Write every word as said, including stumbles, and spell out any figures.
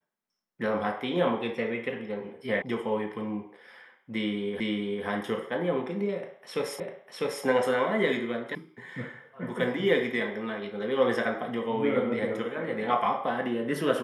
Dalam hatinya mungkin saya mikir bilang, ya Jokowi pun di dihancurkan ya mungkin dia sus sus senang-senang aja gitu kan, kan bukan dia gitu yang kena gitu. Tapi kalau misalkan Pak Jokowi Bener yang bener. dihancurkan ya dia nggak apa-apa, dia dia suka-suka